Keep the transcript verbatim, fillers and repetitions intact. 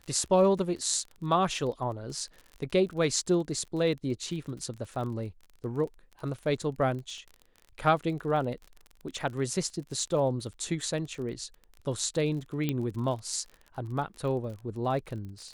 Despoiled of its martial honours, the gateway still displayed the achievements of the family, the rook and the fatal branch, carved in granite, which had resisted the storms of two centuries, though stained green with moss and mapped over with lichens.